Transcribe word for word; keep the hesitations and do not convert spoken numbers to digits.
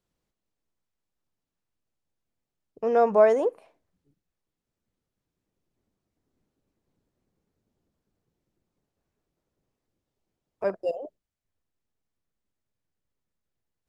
¿Un onboarding? Ok.